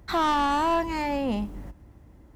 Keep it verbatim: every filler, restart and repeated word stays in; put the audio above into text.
ท้าไง